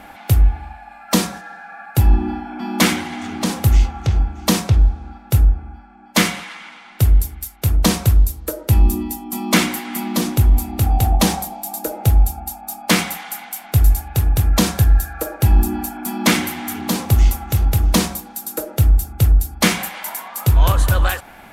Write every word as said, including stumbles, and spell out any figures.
Most of us